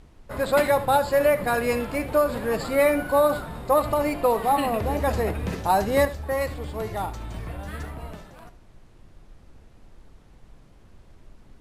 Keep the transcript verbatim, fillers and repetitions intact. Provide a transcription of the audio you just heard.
Oiga, pásele calientitos, recién tostaditos, vámonos, véngase, a diez pesos, oiga.